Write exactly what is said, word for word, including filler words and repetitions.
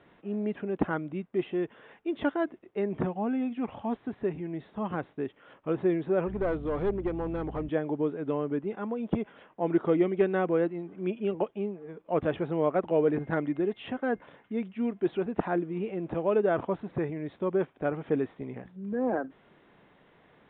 این میتونه تمدید بشه. این چقدر انتقال یک جور خاص صهیونیست‌ها هستش. حالا صهیونیست‌ها در حالی که در ظاهر میگن ما نمیخوایم جنگو باز ادامه بدیم، اما اینکه آمریکایی‌ها میگن نه باید این این این آتش‌بس موقت قابلیت تمدید داره، چقدر یک جور به صورت تلویحی انتقال درخواست صهیونیست‌ها به طرف فلسطینی هست. نه